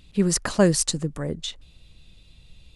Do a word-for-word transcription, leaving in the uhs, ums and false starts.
He was close to the bridge.